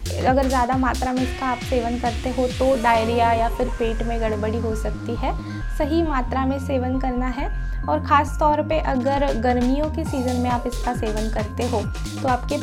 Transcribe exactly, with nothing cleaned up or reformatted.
अगर ज़्यादा मात्रा में इसका आप सेवन करते हो तो डायरिया या फिर पेट में गड़बड़ी हो सकती है। सही मात्रा में सेवन करना है और ख़ास तौर पे अगर गर्मियों के सीज़न में आप इसका सेवन करते हो तो आपके